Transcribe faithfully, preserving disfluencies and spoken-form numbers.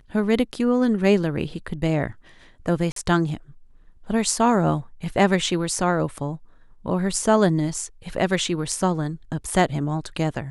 Her ridicule and raillery he could bear, though they stung him. But her sorrow, if ever she were sorrowful, or her sullenness, if ever she were sullen, upset him altogether.